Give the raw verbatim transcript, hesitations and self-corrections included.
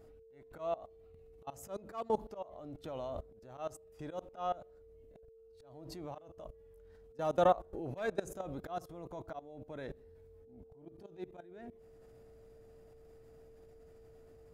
एक आशंका मुक्त अंचल जहाँ स्थिरता चाहूँगी भारत जहाद्वारा उभय देश विकासमूलक काम गुरुत्व दे पारिबे।